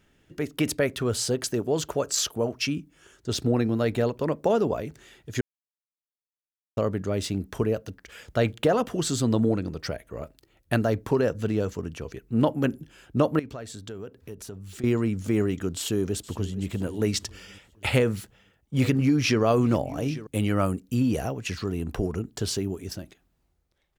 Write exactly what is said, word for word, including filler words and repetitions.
It gets back to a six. There was quite squelchy this morning when they galloped on it. By the way, if you're Thoroughbred Racing put out the, they gallop horses in the morning on the track, right? And they put out video footage of it. Not many, not many places do it. It's a very, very good service because you can at least have, you can use your own eye and your own ear, which is really important, to see what you think.